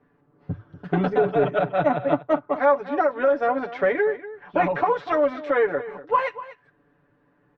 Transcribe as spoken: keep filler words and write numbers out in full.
Who's gonna say? Kyle, did you not realize I was a traitor? My no. co-star was a traitor. What?